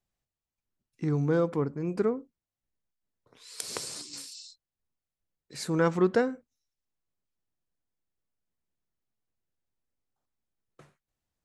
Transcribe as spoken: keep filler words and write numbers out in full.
Y húmedo por dentro. ¿Es una fruta?